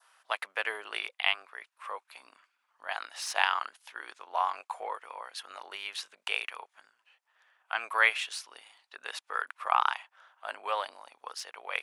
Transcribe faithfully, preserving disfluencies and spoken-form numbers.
Like a bitterly angry croaking ran the sound through the long corridors when the leaves of the gate opened. Ungraciously did this bird cry, unwillingly was it awake.